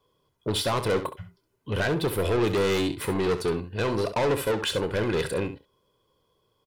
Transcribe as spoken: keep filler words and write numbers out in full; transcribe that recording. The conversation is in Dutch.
ontstaat er ook ruimte voor Holiday, voor Middleton, hè, omdat alle focus dan op hem ligt. En